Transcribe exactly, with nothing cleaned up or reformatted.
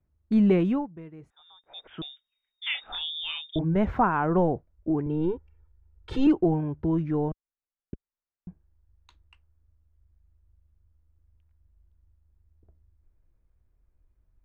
Ilẹ̀ yóò bẹ̀rẹ̀ sí ṣú ní aago mẹ́fà àárọ̀ òní kí oòrùn tó yọ.